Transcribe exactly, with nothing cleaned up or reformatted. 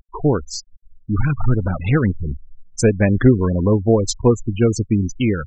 "Quartz, you have heard about Harrington," said Vancouver in a low voice close to Josephine's ear.